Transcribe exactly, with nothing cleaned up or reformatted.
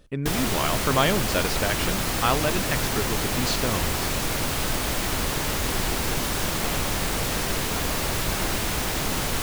In the meanwhile, for my own satisfaction, I'll let an expert look at these stones.